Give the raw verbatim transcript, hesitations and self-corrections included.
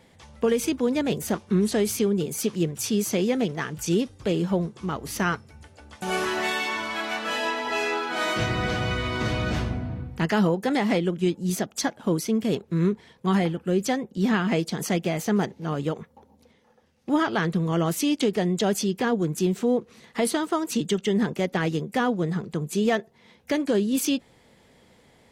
布里斯本一名十五歲少年涉嫌刺死一名男子，被控謀殺。大家好，今日係六月二十七號星期五，我係陸女珍，以下係詳細嘅新聞內容。烏克蘭同俄羅斯最近再次交換戰俘，係雙方持續進行嘅大型交換行動之一。根據伊斯